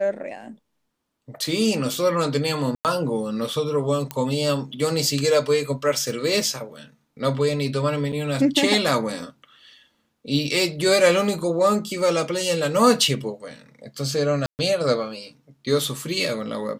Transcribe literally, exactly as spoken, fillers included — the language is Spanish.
Es real. Sí, nosotros no teníamos mango, weón. Nosotros, weón, comíamos. Yo ni siquiera podía comprar cerveza, weón. No podía ni tomarme ni una chela, weón. Y eh, yo era el único weón que iba a la playa en la noche, pues, weón. Entonces era una mierda para mí. Yo sufría con la weón.